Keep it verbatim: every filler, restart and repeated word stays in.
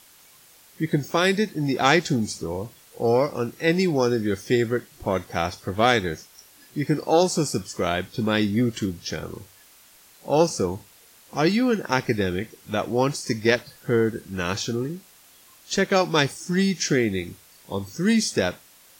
You can find it in the iTunes Store or on any one of your favorite podcast providers. You can also subscribe to my YouTube channel. Also, are you an academic that wants to get heard nationally? Check out my free training on three-step